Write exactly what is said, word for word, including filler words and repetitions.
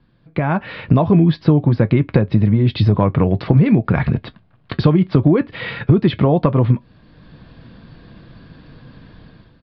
gegeben. Nach dem Auszug aus Ägypten hat es in der Wüste sogar Brot vom Himmel geregnet. Soweit so gut. Heute ist Brot aber auf dem